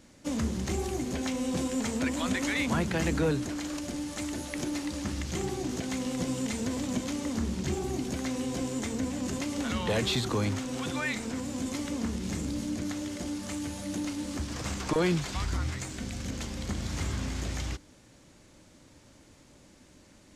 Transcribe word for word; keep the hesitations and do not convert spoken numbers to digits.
अरे कौन दिख गई? My kind of girl. Hello. Dad, she's going. Who's going? Going.